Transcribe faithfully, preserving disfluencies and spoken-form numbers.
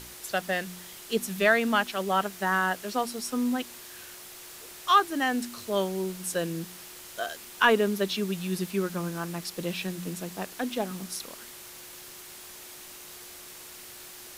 stuff in. It's very much a lot of that. There's also some like odds and ends clothes and uh, items that you would use if you were going on an expedition, things like that. A general store.